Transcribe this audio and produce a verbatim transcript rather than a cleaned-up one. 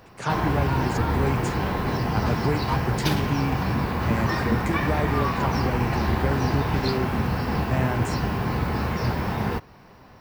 Copywriting is a great, uh, a great opportunity, and if you're a good writer, copywriting can be very lucrative. And